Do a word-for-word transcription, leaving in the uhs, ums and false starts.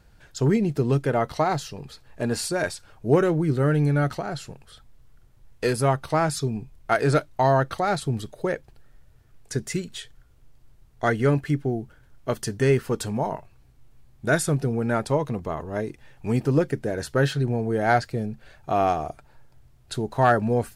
So we need to look at our classrooms and assess, what are we learning in our classrooms? Is our classroom, is our, are our classrooms equipped to teach our young people of today for tomorrow? That's something we're not talking about, right? We need to look at that, especially when we're asking uh, to acquire more